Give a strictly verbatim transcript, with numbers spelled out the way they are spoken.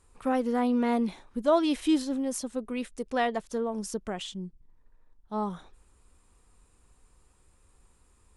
cried the dying man, with all the effusiveness of a grief declared after long suppression. Ah!